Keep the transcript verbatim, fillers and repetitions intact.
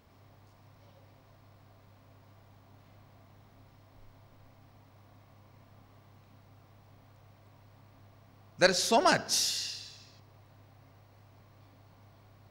There is so much